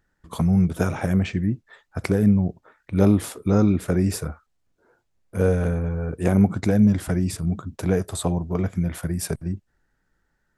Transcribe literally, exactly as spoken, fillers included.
القانون بتاع الحياة ماشي بيه، هتلاقي انه لا الف... لا الفريسة، آه يعني ممكن تلاقي ان الفريسة، ممكن تلاقي تصور بيقول لك ان الفريسة دي